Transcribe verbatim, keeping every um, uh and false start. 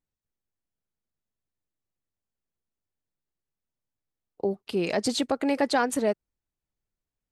Okay, अच्छा चिपकने का चांस रहता।